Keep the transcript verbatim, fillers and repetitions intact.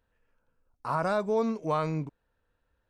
아라곤 왕국